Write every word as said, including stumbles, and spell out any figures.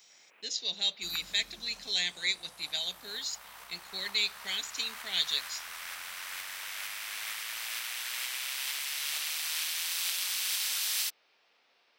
This will help you effectively collaborate with developers and coordinate cross-team projects.